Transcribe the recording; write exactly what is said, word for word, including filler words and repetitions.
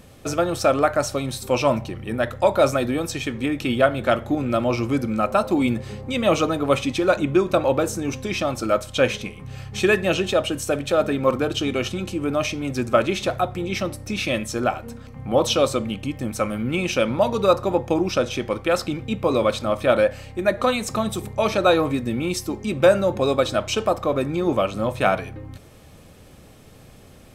w nazywaniu Sarlacca swoim stworzonkiem, jednak Oka znajdujący się w wielkiej jamie Carkoon na Morzu Wydm na Tatooine nie miał żadnego właściciela i był tam obecny już tysiące lat wcześniej. Średnia życia przedstawiciela tej morderczej roślinki wynosi między dwadzieścia a pięćdziesiąt tysięcy lat. Młodsze osobniki, tym samym mniejsze, mogą dodatkowo poruszać się pod piaskiem i polować na ofiarę, jednak koniec końców osiadają w jednym miejscu i będą polować na przypadkowe, nieuważne ofiary.